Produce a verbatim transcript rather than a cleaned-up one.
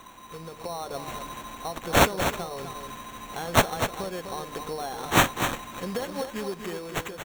in the bottom of the silicone as I put it on the glass. And then what you would do is just